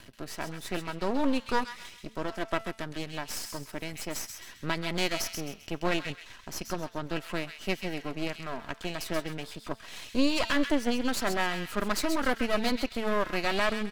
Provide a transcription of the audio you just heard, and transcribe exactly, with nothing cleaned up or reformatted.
pues anunció el mando único, y por otra parte también las conferencias mañaneras que, que vuelven, así como cuando él fue jefe de gobierno aquí en la Ciudad de México. Y antes de irnos a la información, muy rápidamente quiero regalar un